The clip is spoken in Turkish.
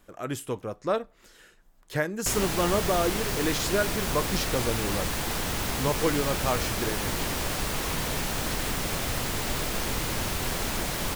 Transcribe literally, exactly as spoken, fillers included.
yani aristokratlar kendi sınıflarına dair eleştirel bir bakış kazanıyorlar. Napolyon'a karşı direnmek.